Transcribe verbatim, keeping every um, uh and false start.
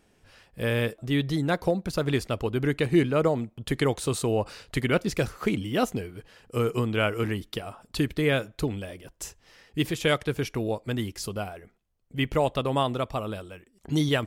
Eh, det är ju dina kompisar vi lyssnar på. Du brukar hylla dem, tycker också så. Tycker du att vi ska skiljas nu? Undrar Ulrika. Typ det tonläget. Vi försökte förstå, men det gick så där. Vi pratade om andra paralleller. Ni jämför